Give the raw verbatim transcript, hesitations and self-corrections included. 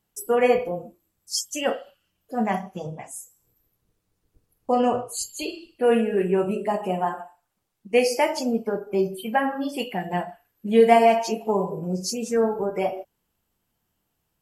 ストレートの父よとなっています。この父という呼びかけは、弟子たちにとって一番身近なユダヤ地方の日常語で、